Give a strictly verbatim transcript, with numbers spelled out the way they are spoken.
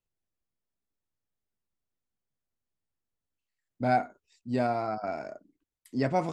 Bah, il y a, il y a pas